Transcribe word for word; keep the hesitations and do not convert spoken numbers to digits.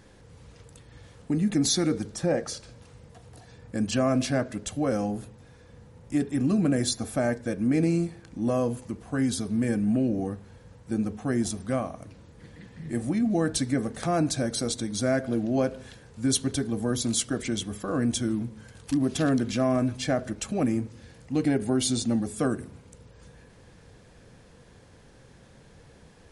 When you consider the text in John chapter twelve, it illuminates the fact that many love the praise of men more than the praise of God. If we were to give a context as to exactly what this particular verse in Scripture is referring to, we would turn to John chapter twenty, looking at verses number thirty.